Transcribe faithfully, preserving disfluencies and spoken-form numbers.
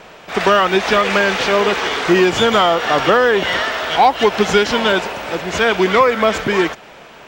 The bear on this young man's shoulder. He is in a, a very awkward position. As, as we said, we know he must be